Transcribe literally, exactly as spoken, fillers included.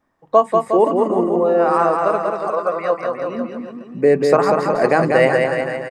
حطها في الفرن وعلى درجة حرارة مية وتمانين ب بصراحة بتبقى جامدة يعني.